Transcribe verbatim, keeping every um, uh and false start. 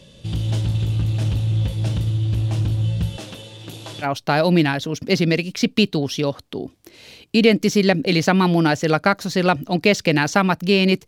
Tai ominaisuus, esimerkiksi pituus, johtuu. Identtisillä eli samanmunaisilla kaksosilla on keskenään samat geenit,